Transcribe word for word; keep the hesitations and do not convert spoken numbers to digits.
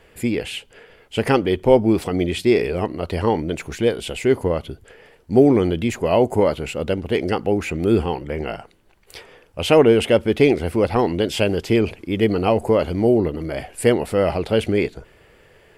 firs. Så kom det et påbud fra ministeriet om, at til havnen den skulle slettes af søkortet. Molerne de skulle afkortes, og den på den gang bruges som nødhavn længere. Og så var det jo skabt betingelser for, at havnen den sandede til, i det man afkortede molerne med femogfyrre til halvtreds meter.